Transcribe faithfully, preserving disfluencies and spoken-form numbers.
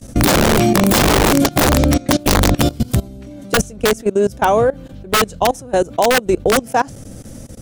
Just in case we lose power, the bridge also has all of the old fast